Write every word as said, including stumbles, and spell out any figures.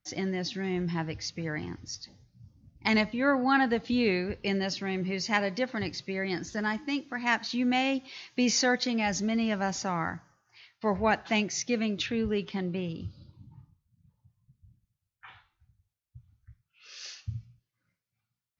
in this room have experienced. And if you're one of the few in this room who's had a different experience, then I think perhaps you may be searching, as many of us are, for what Thanksgiving truly can be.